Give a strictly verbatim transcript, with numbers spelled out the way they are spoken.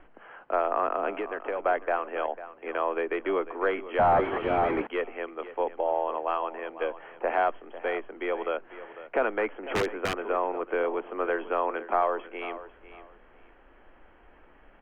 uh, on getting their tailback downhill. You know, they, they do a great job trying to get him the football and allowing him to, to have some space and be able to kind of make some choices on his own with the with some of their zone and power scheme.